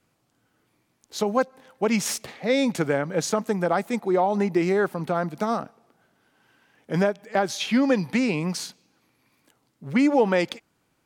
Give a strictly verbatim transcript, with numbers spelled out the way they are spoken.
So what, what he's saying to them is something that I think we all need to hear from time to time. And that as human beings, we will make